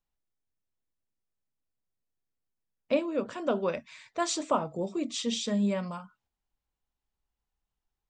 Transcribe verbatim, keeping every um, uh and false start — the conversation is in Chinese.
哎，我有看到过哎，但是法国会吃生腌吗？